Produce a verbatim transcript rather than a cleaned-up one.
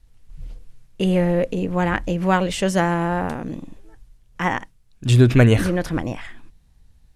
et, euh, et voilà, et voir les choses à, à, d'une autre manière. D'une autre manière.